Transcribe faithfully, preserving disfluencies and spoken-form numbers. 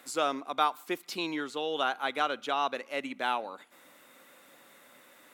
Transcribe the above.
was um, about fifteen years old, I, I got a job at Eddie Bauer.